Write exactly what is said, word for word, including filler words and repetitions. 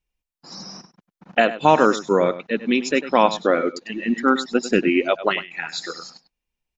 At Pottersbrook, it meets a crossroads and enters the city of Lancaster.